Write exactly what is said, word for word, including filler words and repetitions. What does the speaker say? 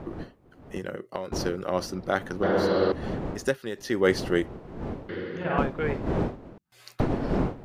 you know, answer and ask them back as well. So it's definitely a two-way street. Yeah, I agree.